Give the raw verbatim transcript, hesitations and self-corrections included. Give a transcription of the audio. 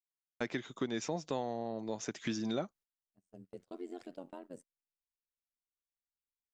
a quelques connaissances dans, dans cette cuisine-là? Ça me fait trop plaisir que t'en parles parce